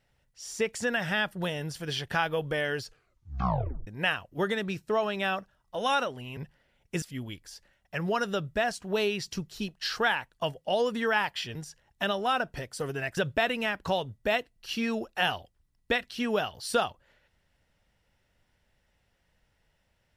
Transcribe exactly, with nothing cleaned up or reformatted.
Six and a half wins for the Chicago Bears. Now, we're going to be throwing out a lot of lean in a few weeks. And one of the best ways to keep track of all of your actions and a lot of picks over the next, a betting app called BetQL. BetQL. So,